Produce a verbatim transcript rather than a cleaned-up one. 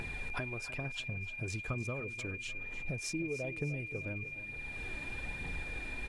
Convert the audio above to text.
I must catch him as he comes out of church, and see what I can make of him.